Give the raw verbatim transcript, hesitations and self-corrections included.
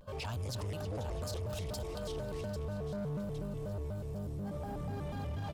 China's